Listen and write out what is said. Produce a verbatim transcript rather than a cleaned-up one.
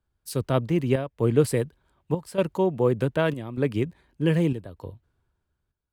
ᱥᱚᱛᱟᱵᱫᱤ ᱨᱮᱭᱟᱜ ᱯᱳᱭᱞᱳ ᱥᱮᱫ ᱵᱚᱠᱥᱟᱨ ᱠᱚ ᱵᱳᱭᱫᱷᱚᱛᱟ ᱧᱟᱢ ᱞᱟᱹᱜᱤᱫ ᱞᱟᱹᱲᱦᱟᱹᱭ ᱞᱮᱫᱟ ᱠᱚ ᱾